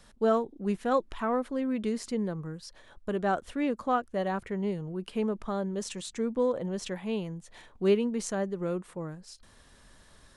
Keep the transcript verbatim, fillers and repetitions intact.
Well, we felt powerfully reduced in numbers, but about three o'clock that afternoon we came upon Mister Struble and Mister Haynes waiting beside the road for us.